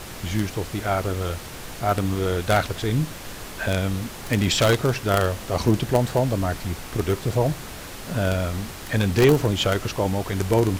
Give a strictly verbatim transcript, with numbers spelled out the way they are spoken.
zuurstof die ademen, ademen we dagelijks in. Um, en die suikers, daar, daar groeit de plant van, daar maakt hij producten van. Um, en een deel van die suikers komen ook in de bodem